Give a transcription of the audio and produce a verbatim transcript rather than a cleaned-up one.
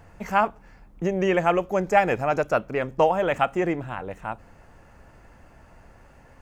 ครับยินดีเลยครับรบกวนแจ้งหน่อยทางเราจะจัดเตรียมโต๊ะให้เลยครับที่ริมหาดเลยครับ